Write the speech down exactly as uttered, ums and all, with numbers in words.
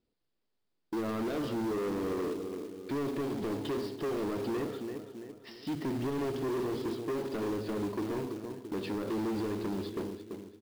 Et à un âge où, euh, peu importe dans quel sport on va te mettre, si tu es bien entouré dans ce sport, que tu arrives à faire des copains, bah, tu vas aimer directement le sport.